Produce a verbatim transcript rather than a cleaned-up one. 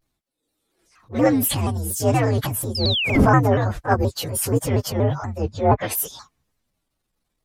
William Cannon is generally considered the founder of public choice literature on the bureaucracy.